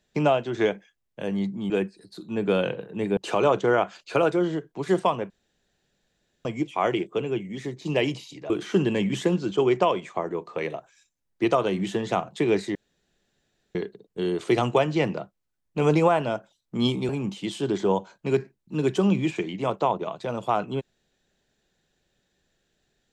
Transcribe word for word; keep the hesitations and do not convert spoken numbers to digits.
听到就是呃，你你的那个那个调料汁儿啊，调料汁儿是不是放在鱼盘里和那个鱼是浸在一起的，顺着那鱼身子周围倒一圈就可以了，别倒在鱼身上，这个是呃非常关键的。那么另外呢，你你给你提示的时候，那个那个蒸鱼水一定要倒掉，这样的话，因为